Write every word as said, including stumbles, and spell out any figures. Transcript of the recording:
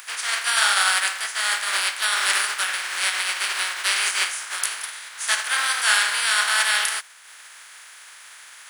రక్త శాతం ఎట్లా మెరుగుపడింది అనేది మేము బేరీ చేసుకొని సక్రమంగా అన్ని ఆహారాలు